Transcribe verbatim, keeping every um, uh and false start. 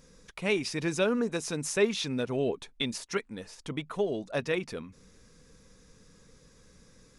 case, it is only the sensation that ought, in strictness, to be called a datum.